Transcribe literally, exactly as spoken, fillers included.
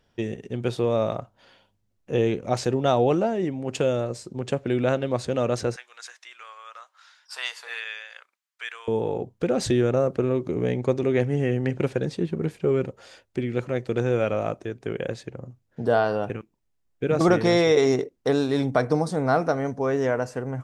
eh, empezó a eh, a hacer una ola y muchas, muchas películas de animación ahora se hacen con ese estilo, ¿verdad? Sí, sí. Eh, pero, pero así, ¿verdad? Pero lo que- en cuanto a lo que es mis, mis preferencias, yo prefiero ver películas con actores de verdad, te, te voy a decir, ¿no? Ya, ya. Pero, pero Yo creo así, así. que el, el impacto emocional también puede llegar a ser